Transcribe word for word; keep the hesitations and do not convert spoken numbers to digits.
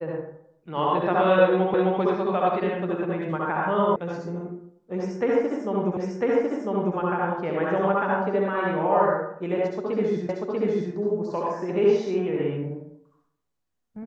Nossa, eu tava, uma, uma coisa que eu tava querendo fazer também de macarrão, assim, eu até esqueci o nome do, até esqueci o nome do macarrão que é, mas é um macarrão que ele é maior, ele é tipo aquele, é tipo aquele de tubo, só que você recheia ele.